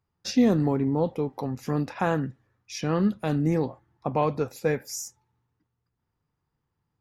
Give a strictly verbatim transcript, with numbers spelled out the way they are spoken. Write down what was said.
Takashi and Morimoto confront Han, Sean and Neela about the thefts.